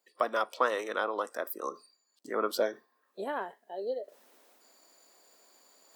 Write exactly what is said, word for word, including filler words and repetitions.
by not playing, and I don't like that feeling. You know what I'm saying? Yeah, I get it.